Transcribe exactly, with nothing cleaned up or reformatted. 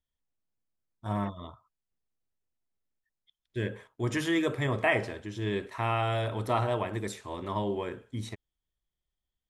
啊。对，我就是一个朋友带着，就是他，我知道他在玩这个球，然后我